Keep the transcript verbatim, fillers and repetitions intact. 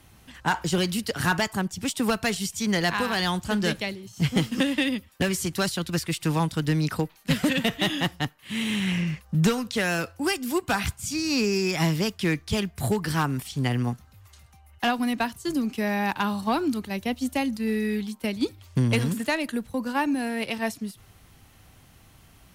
Ah, j'aurais dû te rabattre un petit peu. Je te vois pas, Justine. La pauvre, ah, elle est en train de. Décaler. Non, mais c'est toi surtout parce que je te vois entre deux micros. Donc, euh, où êtes-vous parti et avec euh, quel programme finalement ? Alors, on est parti donc euh, à Rome, donc la capitale de l'Italie, mmh. et donc c'était avec le programme euh, Erasmus.